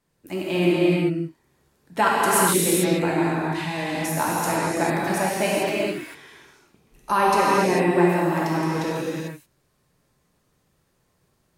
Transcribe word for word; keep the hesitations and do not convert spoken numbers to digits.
in that decision being made by my parents that I don't regret, because I think I don't know whether my dad would have